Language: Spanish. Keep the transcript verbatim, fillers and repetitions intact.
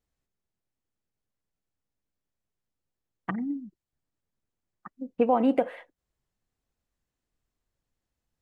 Ah, qué bonito.